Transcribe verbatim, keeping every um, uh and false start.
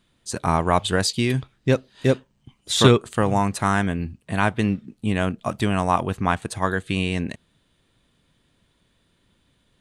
uh, Rob's Rescue. Yep, yep. For, so for a long time, and and I've been, you know, doing a lot with my photography and